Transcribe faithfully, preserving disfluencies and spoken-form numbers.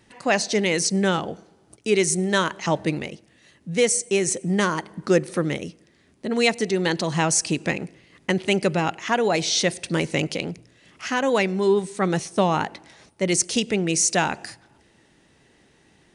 Question is no, it is not helping me. This is not good for me. Then we have to do mental housekeeping and think about, how do I shift my thinking? How do I move from a thought that is keeping me stuck